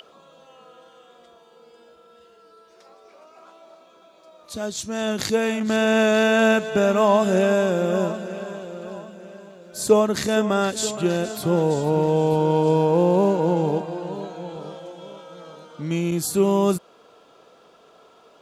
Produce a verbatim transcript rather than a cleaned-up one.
چشم خیمه به راه سرخ مشک تو میسوز